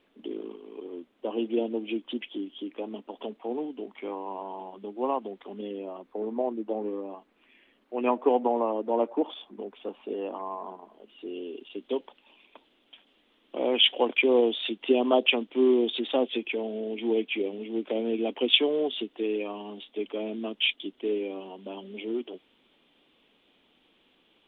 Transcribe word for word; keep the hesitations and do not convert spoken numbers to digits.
de, d'arriver à un objectif qui est, qui est quand même important pour nous. Donc, euh, donc voilà, donc on est, pour le moment, on est dans le, on est encore dans la, dans la course. Donc ça, c'est, euh, c'est, c'est top. Euh, je crois que c'était un match un peu, c'est ça, c'est qu'on jouait, on jouait quand même avec la pression. C'était, euh, c'était quand même un match qui était euh, ben, en jeu. Donc